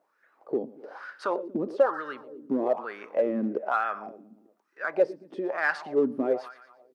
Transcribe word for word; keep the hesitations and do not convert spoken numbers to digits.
Cool. So let's start really broadly, and um, I guess to ask your advice